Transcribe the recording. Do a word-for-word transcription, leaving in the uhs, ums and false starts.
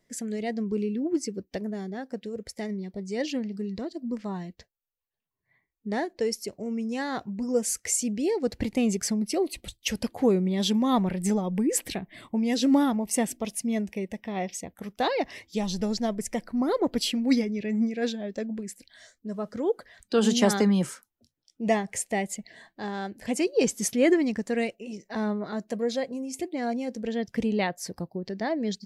Со мной рядом были люди вот тогда, да, которые постоянно меня поддерживали, говорили, да, так бывает. Да, то есть у меня было к себе вот претензии к своему телу, типа, что такое, у меня же мама родила быстро, у меня же мама вся спортсменка и такая вся крутая, я же должна быть как мама, почему я не, не рожаю так быстро? Но вокруг... Тоже меня... частый миф. Да, кстати. Хотя есть исследования, которые отображают, не исследования, они отображают корреляцию какую-то, да, между